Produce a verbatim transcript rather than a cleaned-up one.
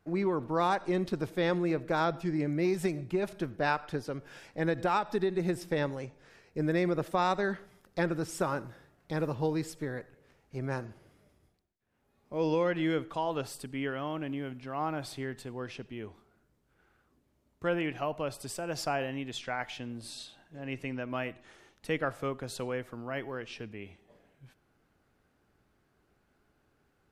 We were brought into the family of God through the amazing gift of baptism and adopted into his family. In the name of the Father, and of the Son, and of the Holy Spirit. Amen. O Lord, you have called us to be your own, and you have drawn us here to worship you. Pray that you'd help us to set aside any distractions, anything that might take our focus away from right where it should be.